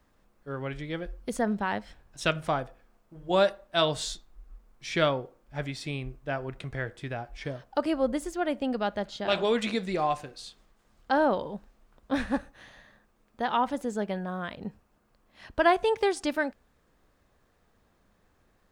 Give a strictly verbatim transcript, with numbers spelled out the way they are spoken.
Or what did you give it? It's seven five. seven five. What else show have you seen that would compare to that show? Okay, well, this is what I think about that show. Like, what would you give The Office? Oh. The Office is like a nine. But I think there's different...